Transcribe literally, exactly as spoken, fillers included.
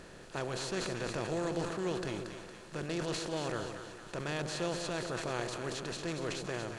I was sickened at the horrible cruelty, the needless slaughter, the mad self-sacrifice which distinguished them.